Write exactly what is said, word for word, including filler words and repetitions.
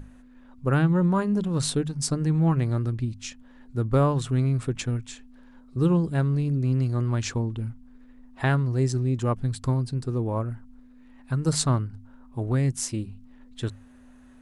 But I am reminded of a certain Sunday morning on the beach, the bells ringing for church, little Emily leaning on my shoulder, Ham lazily dropping stones into the water, and the sun, away at sea, just